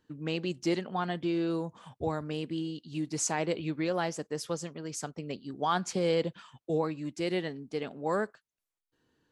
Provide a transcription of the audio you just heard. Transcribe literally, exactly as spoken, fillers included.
maybe didn't want to do, or maybe you decided, you realized that this wasn't really something that you wanted, or you did it and it didn't work.